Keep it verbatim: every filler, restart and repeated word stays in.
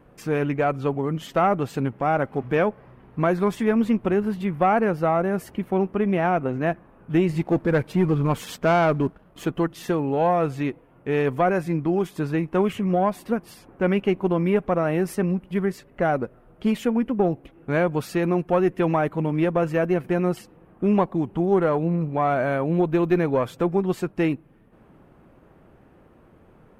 ligadas ao governo do estado, a Sanepar, a Copel, mas nós tivemos empresas de várias áreas que foram premiadas, né? Desde cooperativas do nosso estado, setor de celulose, eh, várias indústrias. Então isso mostra também que a economia paranaense é muito diversificada, que isso é muito bom, né? Você não pode ter uma economia baseada em apenas uma cultura, uma, um modelo de negócio. Então quando você tem